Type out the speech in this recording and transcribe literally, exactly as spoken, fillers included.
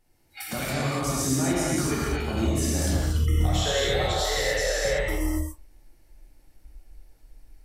This amazing clip on the internet. I'll show you.